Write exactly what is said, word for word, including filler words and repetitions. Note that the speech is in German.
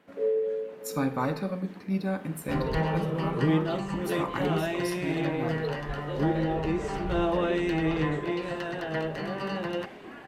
Zwei weitere Mitglieder entsendete Personal und zwar eines aus jedem Land.